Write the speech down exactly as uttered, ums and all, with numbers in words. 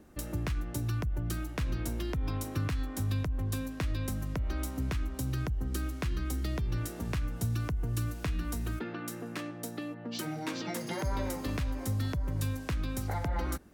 So let's go back.